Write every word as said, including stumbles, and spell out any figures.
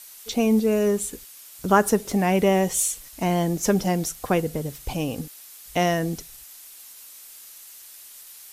changes, lots of tinnitus, and sometimes quite a bit of pain. And